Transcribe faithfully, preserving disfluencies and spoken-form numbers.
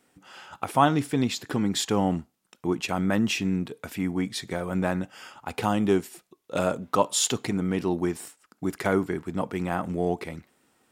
I finally finished The Coming Storm, which I mentioned a few weeks ago, and then I kind of uh, got stuck in the middle with, with COVID, with not being out and walking.